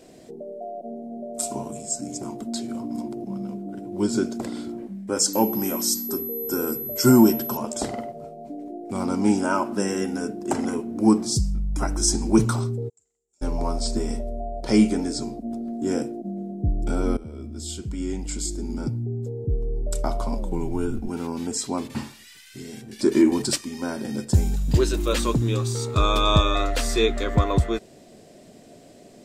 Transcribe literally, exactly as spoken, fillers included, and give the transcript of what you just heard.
Well, he's, he's number two. I'm number one. Okay. Wizard. That's Ogmios, the, the druid god. You know what I mean? Out there in the in the woods practicing Wicca. Them ones there. Paganism. Yeah. Uh, this should be interesting, man. I can't call a winner on this one. Yeah, it, it will just be mad entertaining. Wizard versus Ogmios. Uh, sick. Everyone loves Wizard.